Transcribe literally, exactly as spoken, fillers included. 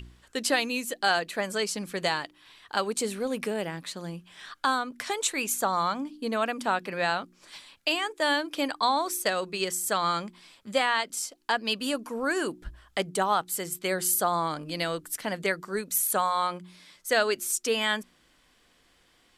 The Chinese uh, translation for that, uh, which is really good, actually. Um, country song, you know what I'm talking about. Anthem can also be a song that uh, maybe a group adopts as their song. You know, it's kind of their group's song, so it stands.